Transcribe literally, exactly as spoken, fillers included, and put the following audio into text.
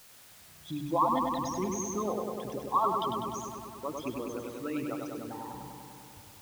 He wanted to say so to the alchemist, but he was afraid of the man.